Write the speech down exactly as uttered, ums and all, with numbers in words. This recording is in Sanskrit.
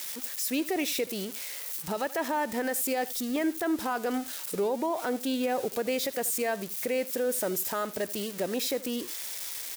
स्वीकरिष्यति भवतः धनस्य कियन्तं भागं रोबो अङ्कीय उपदेशकस्य विक्रेतृ संस्थां प्रति गमिष्यति